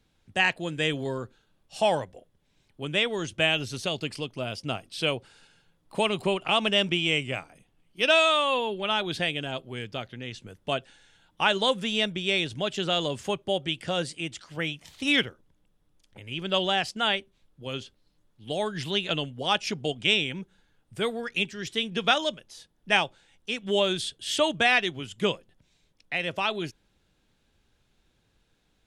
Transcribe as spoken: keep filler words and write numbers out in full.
back when they were horrible, when they were as bad as the Celtics looked last night. So, quote unquote, I'm an N B A guy. You know, when I was hanging out with Doctor Naismith. But I love the N B A as much as I love football because it's great theater. And even though last night was largely an unwatchable game, there were interesting developments. Now, it was so bad it was good. And if I was